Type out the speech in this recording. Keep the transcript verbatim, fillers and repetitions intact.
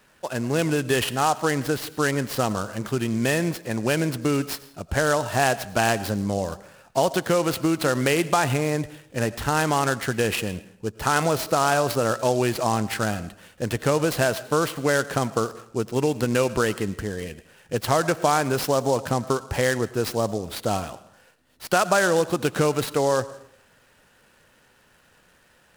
and limited edition offerings this spring and summer, including men's and women's boots, apparel, hats, bags, and more. Alta-Cobus boots are made by hand in a time-honored tradition with timeless styles that are always on trend. And Tecovas has first wear comfort with little to no break-in period. It's hard to find this level of comfort paired with this level of style. Stop by your local Tecovas store